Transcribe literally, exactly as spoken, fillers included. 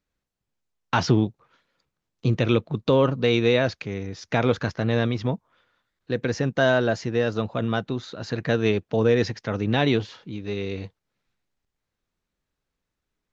a su interlocutor de ideas, que es Carlos Castaneda mismo, le presenta las ideas don Juan Matus acerca de poderes extraordinarios y de